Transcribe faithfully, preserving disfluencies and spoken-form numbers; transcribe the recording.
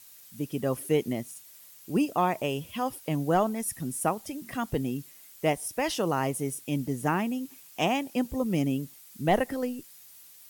Vicky Doe Fitness. We are a health and wellness consulting company that specializes in designing and implementing medically